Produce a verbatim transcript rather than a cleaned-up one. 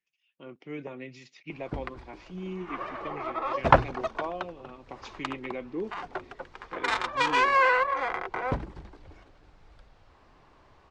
un peu dans l'industrie de la pornographie et puis comme j'ai j'ai un très beau corps, en particulier mes abdos, heu, je me dis, heu